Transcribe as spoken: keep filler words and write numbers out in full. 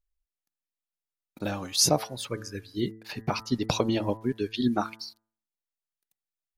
La rue Saint-François-Xavier fait partie des premières rues de Ville-Marie.